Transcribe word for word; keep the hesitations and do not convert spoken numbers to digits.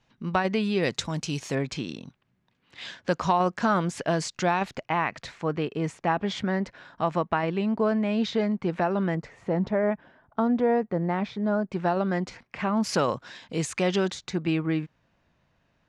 by the year twenty thirty. The call comes as draft act for the establishment of a bilingual nation development center under the National Development Council is scheduled to be reviewed